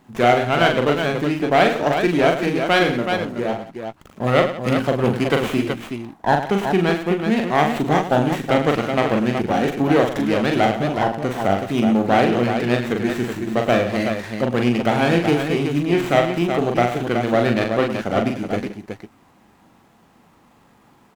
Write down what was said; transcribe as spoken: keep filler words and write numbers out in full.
جا رہا نا ڈبل سینچری کے بعد آسٹریلیا سے فائنل میں پہنچ گیا. اور اب ان خبروں کی تفصیل. آکٹس کے میچ میں آج صبح قومی سطح پر رکھنا پڑنے کے باعث پورے آسٹریلیا میں لاکھوں آکٹس صارفین موبائل اور انٹرنیٹ سروسز بقائے ہیں. کمپنی نے کہا ہے کہ اس کے انجینئر صارفین کو متاثر کرنے والے نیٹ ورک کی خرابی کی تحقیق